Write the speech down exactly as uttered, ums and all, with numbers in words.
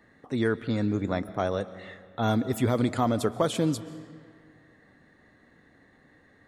the European movie-length pilot. Um, if you have any comments or questions,